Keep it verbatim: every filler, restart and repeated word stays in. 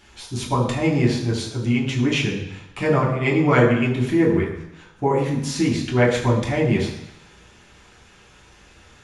The spontaneousness of the intuition cannot in any way be interfered with, for if it ceased to act spontaneously,